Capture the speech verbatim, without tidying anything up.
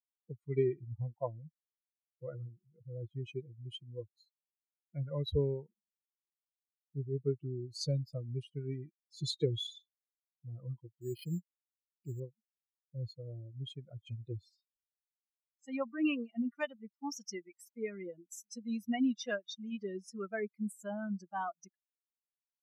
hopefully in Hong Kong, for evangelization and mission works. And also, we'll be able to send some missionary sisters, my own congregation, to work as a mission agendas. So you're bringing an incredibly positive experience to these many church leaders who are very concerned about